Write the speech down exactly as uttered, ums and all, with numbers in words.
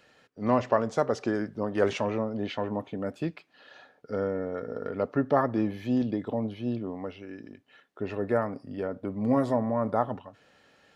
Non, je parlais de ça parce que donc, il y a le changement- les changements climatiques. Euh, la plupart des villes, des grandes villes où moi j'ai, que je regarde, il y a de moins en moins d'arbres.